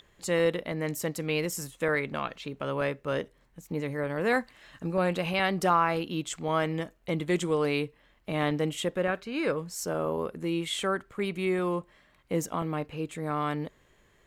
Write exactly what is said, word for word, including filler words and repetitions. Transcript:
and then sent to me. This is very not cheap, by the way, but that's neither here nor there. I'm going to hand dye each one individually and then ship it out to you. So the shirt preview is on my Patreon.